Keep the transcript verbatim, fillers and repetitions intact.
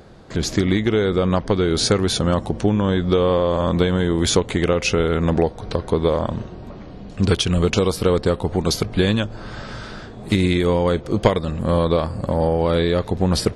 Stil igre je da napadaju servisom jako puno i da, da imaju visoki igrače na bloku, tako da, da će na večeras trebati jako puno strpljenja i ovaj, pardon, da, ovaj, jako puno strpljenja